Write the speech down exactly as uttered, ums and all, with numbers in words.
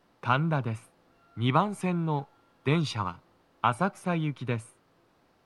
神田です。にばん線の電車は浅草行きです。